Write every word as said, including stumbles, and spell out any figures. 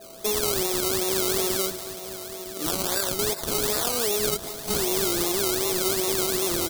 مالك يوم الدين